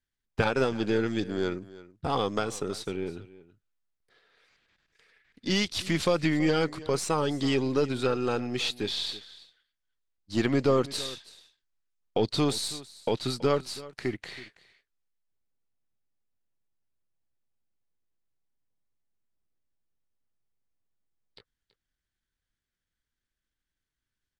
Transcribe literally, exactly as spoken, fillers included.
Nereden biliyorum bilmiyorum. Tamam, ben sana soruyorum. İlk FIFA Dünya Kupası hangi yılda düzenlenmiştir? yirmi dört, otuz, otuz dört, kırk.